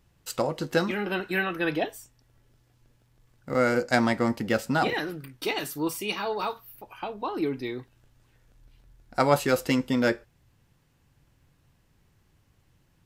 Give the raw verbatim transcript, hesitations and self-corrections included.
start it then. You're not gonna, you're not gonna guess? Uh, am I going to guess now? Yeah, guess. We'll see how, how, how well you do. I was just thinking that